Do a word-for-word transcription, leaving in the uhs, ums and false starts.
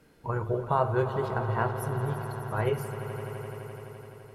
Europa wirklich am Herzen liegt, weiß